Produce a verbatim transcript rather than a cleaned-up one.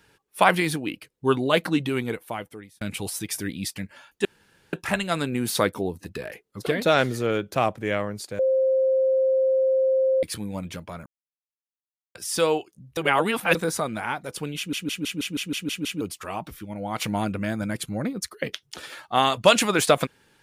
five days a week. We're likely doing it at five thirty Central, six thirty Eastern, de- depending on the news cycle of the day. Okay. Sometimes a uh, top of the hour instead. We want to jump on it. So the real focus on that. That's when you should, should, should, should, should, should, should, should drop. If you want to watch them on demand the next morning, it's great. A uh, bunch of other stuff.